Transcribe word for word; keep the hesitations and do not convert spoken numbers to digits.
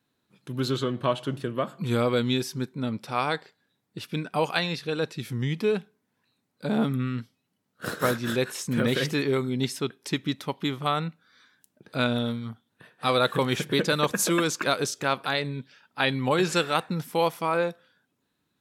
Du bist ja schon ein paar Stündchen wach. Ja, bei mir ist mitten am Tag. Ich bin auch eigentlich relativ müde, ähm, weil die letzten Nächte irgendwie nicht so tippitoppi waren. Ähm, aber da komme ich später noch zu. Es gab, es gab einen, einen Mäuserattenvorfall